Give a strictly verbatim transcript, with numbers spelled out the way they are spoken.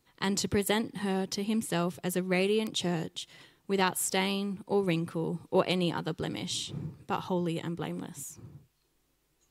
and to present her to himself as a radiant church without stain or wrinkle or any other blemish, but holy and blameless.